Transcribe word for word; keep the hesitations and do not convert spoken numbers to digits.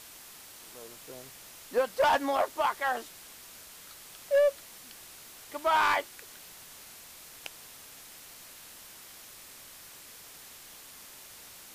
You're dead, motherfuckers! Goodbye!